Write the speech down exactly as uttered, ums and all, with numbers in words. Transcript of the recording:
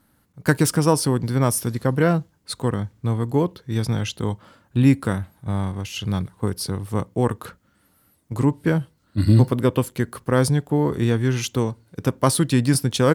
Как я сказал, сегодня двенадцатое декабря, скоро Новый год. Я знаю, что Лика, ваша жена, находится в орг-группе угу. по подготовке к празднику. И я вижу, что это, по сути, единственный человек,